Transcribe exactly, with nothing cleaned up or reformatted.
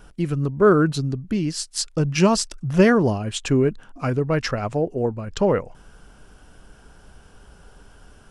Even the birds and the beasts adjust their lives to it, either by travel or by toil.